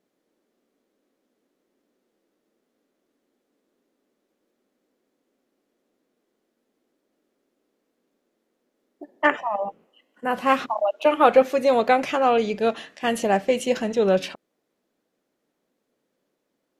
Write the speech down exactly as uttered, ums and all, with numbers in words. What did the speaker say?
太好了，那太好了，正好这附近我刚看到了一个看起来废弃很久的城。